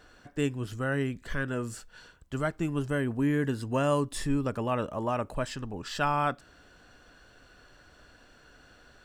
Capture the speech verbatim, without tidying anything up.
Thing was very kind of directing was very weird as well too. Like a lot of a lot of questionable shots.